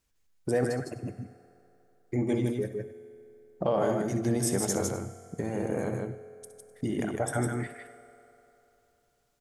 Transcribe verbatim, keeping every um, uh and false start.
زي مثلا اندونيسيا. اه اندونيسيا مثلا. آه، في مثلا